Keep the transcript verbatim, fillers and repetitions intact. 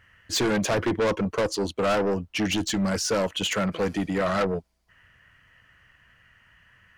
to and tie people up in pretzels, but I will jujitsu myself just trying to play D D R. I will